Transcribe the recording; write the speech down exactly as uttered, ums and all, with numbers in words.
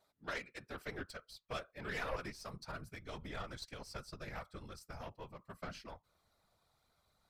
right at their fingertips. But in reality, sometimes they go beyond their skill set, so they have to enlist the help of a professional.